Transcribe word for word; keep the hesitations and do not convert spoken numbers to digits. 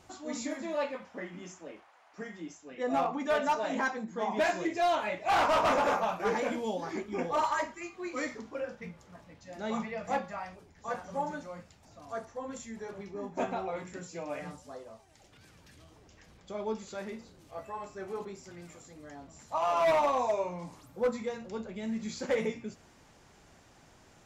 We should do like a previously. Previously. Yeah, no, um, we don't. Nothing happened previously. Matthew died! I hate you all, I hate you all. Well, I think we... We could put a picture, not picture, no, a video of him dying. I promise, I promise you that we will do more interesting rounds later. Sorry, what did you say, Heath? I promise there will be some interesting rounds. Oh! What did you get? What again did you say, Heath?